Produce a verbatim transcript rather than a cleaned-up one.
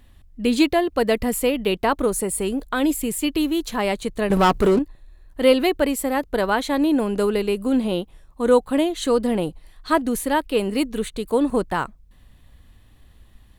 Digital पदठसे data processing आणि CCTV छायाचित्रण वापरून रेल्वे परिसरात प्रवाशांनी नोंदवलेले गुन्हे रोखणे शोधणे हा दुसरा केंद्रित दृष्टीकोन होता.